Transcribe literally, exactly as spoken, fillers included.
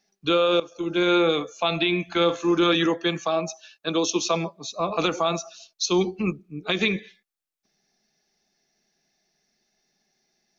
the through the funding uh, through the European funds and also some other funds. So I think